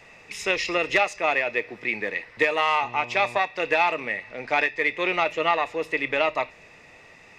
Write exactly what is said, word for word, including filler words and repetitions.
să-și lărgească area de cuprindere. De la acea faptă de arme în care teritoriul național a fost eliberat